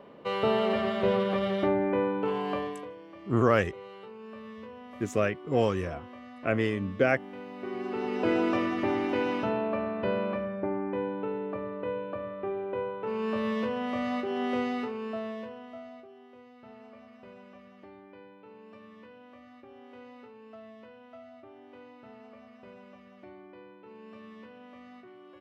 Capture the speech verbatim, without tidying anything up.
Right. It's like, oh yeah. I mean, back